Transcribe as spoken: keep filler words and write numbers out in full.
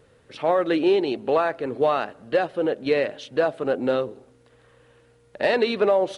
There's hardly any black and white, definite yes, definite no. And even on